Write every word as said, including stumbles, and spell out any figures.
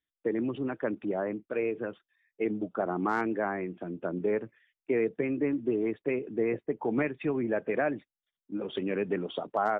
Tenemos una cantidad de empresas en Bucaramanga, en Santander, que dependen de este, de este comercio bilateral. Los señores de los zapatos,